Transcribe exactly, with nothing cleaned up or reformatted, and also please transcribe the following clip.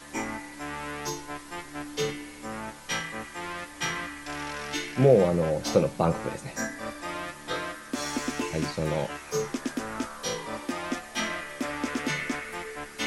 もうあの人のバンコクですね。最初の